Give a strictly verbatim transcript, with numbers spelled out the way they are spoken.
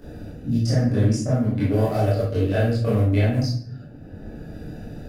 Dicha entrevista motivó a las autoridades colombianas